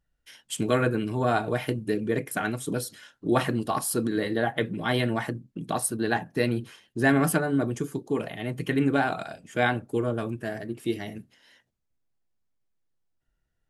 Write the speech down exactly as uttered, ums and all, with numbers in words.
مش مجرد ان هو واحد بيركز على نفسه بس، وواحد متعصب ل- للاعب معين، وواحد متعصب للاعب تاني، زي ما مثلا ما بنشوف في الكوره. يعني انت كلمني بقى شويه عن الكوره لو انت ليك فيها يعني.